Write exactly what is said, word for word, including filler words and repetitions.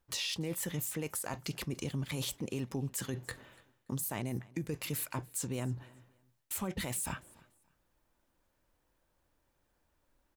schnellt sie reflexartig mit ihrem rechten Ellbogen zurück, um seinen Übergriff abzuwehren. Volltreffer.